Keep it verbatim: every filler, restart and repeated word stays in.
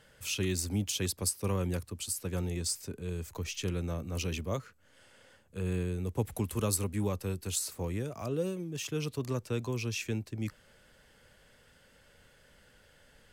jest w mitrze, jest pastorałem, jak to przedstawiane jest w kościele na, na rzeźbach. No, popkultura zrobiła te, też swoje, ale myślę, że to dlatego, że święty Mikołaj